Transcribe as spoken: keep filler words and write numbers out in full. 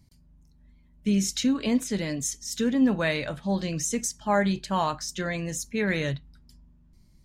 These two incidents stood in the way of holding six-party talks during this period.